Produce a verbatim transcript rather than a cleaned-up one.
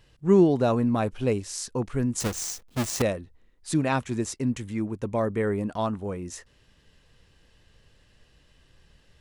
"Rule thou in my place, O princess," he said, soon after this interview with the barbarian envoys.